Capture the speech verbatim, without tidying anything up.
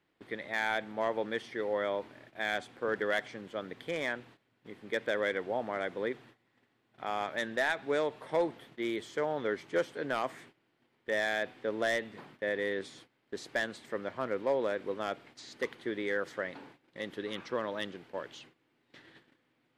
You can add Marvel Mystery Oil as per directions on the can. You can get that right at Walmart, I believe. Uh, and that will coat the cylinders just enough that the lead that is dispensed from the one hundred low lead will not stick to the airframe and to the internal engine parts.